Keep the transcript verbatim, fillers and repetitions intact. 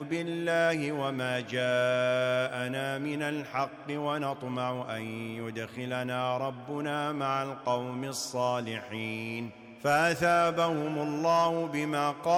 بالله وما جاءنا من الحق ونطمع أن يدخلنا ربنا مع القوم الصالحين فأثابهم الله بما قالوا